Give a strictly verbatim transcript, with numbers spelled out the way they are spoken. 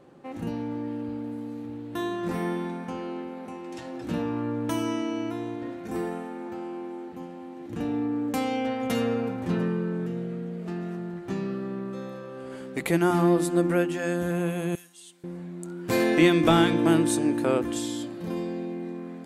The canals and the bridges, the embankments and cuts,